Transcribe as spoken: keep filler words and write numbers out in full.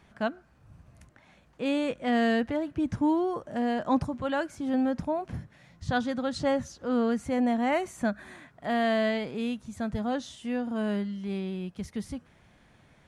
Comme. Et euh, Péric Pitrou, euh, anthropologue, si je ne me trompe, chargé de recherche au C N R S, euh, et qui s'interroge sur euh, les... Qu'est-ce que c'est